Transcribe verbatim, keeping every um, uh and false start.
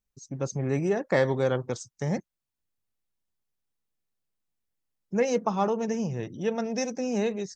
उसकी बस मिलेगी या कैब वगैरह भी कर सकते हैं। नहीं, ये पहाड़ों में नहीं है, ये मंदिर नहीं है, इस